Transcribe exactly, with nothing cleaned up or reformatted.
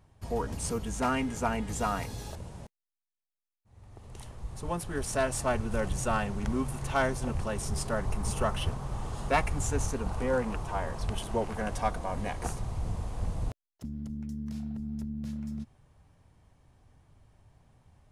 important. So design, design, design. So once we were satisfied with our design, we moved the tires into place and started construction. That consisted of bearing the tires, which is what we're going to talk about next.